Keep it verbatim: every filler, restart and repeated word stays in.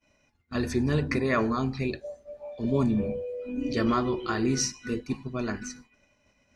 Al final crea un ángel homónimo, llamado Alice de tipo balance.